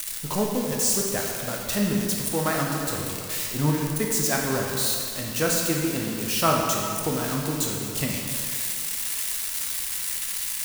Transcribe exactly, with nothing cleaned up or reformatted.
The corporal had slipped out about ten minutes before my Uncle Toby in order to fix his apparatus and just give the enemy a shot or two before my Uncle Toby came.